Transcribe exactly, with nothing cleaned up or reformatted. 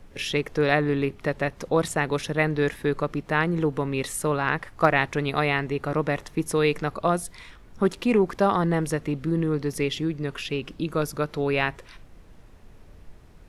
Től előléptetett országos rendőrfőkapitány Lubomir Szolák karácsonyi ajándéka Robert Ficoéknak az, hogy kirúgta a Nemzeti Bűnüldözési Ügynökség igazgatóját,